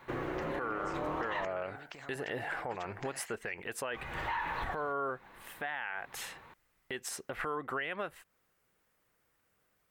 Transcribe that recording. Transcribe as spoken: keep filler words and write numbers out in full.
her, her uh, is it, hold on, what's the thing? It's like her fat, it's her gram of